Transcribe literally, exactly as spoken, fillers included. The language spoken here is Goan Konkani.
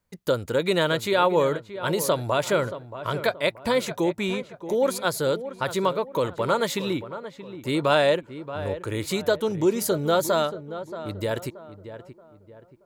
तंत्रगिन्यानाची आवड आनी संभाशण हांकां एकठांय शिकोवपी कोर्स आसत हाची म्हाका कल्पना नाशिल्ली. ते भायर नोकरेचीय तातूंत बरी संद आसा. विद्यार्थी